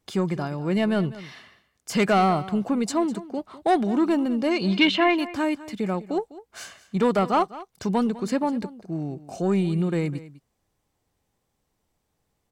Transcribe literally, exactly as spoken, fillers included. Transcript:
기억이 나요. 왜냐면 제가 돈콜미 처음 듣고 어 모르겠는데 이게 샤이니 타이틀이라고? 이러다가 두 번 듣고 세 번 듣고 거의 이 노래에 미...